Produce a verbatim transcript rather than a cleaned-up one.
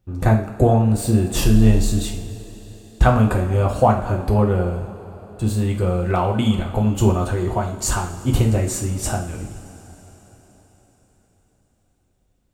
你看，光是吃这件事情，他们可能要换很多的，就是一个劳力啦，工作，然后才可以换一餐，一天才吃一餐而已。